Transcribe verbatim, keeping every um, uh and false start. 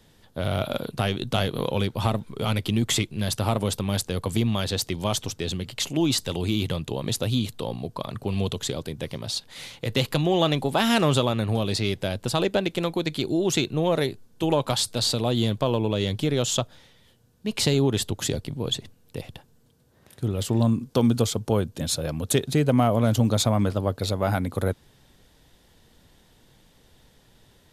Tai, tai oli har, ainakin yksi näistä harvoista maista, joka vimmaisesti vastusti esimerkiksi luisteluhiihdon tuomista hiihtoon mukaan, kun muutoksia oltiin tekemässä. Et ehkä mulla niin kuin vähän on sellainen huoli siitä, että salibändikin on kuitenkin uusi nuori tulokas tässä lajien, palvelulajien kirjossa. Miksei uudistuksiakin voisi tehdä? Kyllä, sulla on Tommi tuossa pointtinsa, ja, mutta siitä mä olen sun kanssa samaa mieltä, vaikka sä vähän niin kuin ret-